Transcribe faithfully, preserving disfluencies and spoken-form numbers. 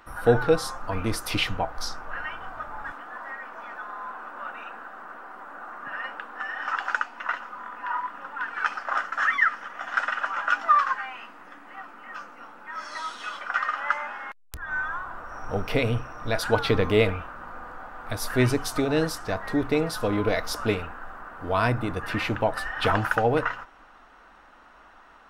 focus on this tissue box. Okay, let's watch it again. As physics students, there are two things for you to explain. Why did the tissue box jump forward?